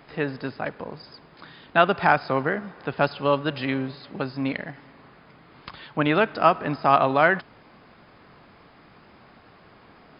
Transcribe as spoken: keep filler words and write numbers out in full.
his disciples. Now the Passover, the festival of the Jews, was near. When he looked up and saw a large